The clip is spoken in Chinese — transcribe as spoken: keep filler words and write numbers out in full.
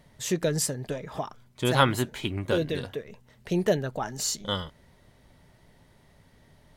去跟神对话，就是他们是平等的，对对对，平等的关系。嗯。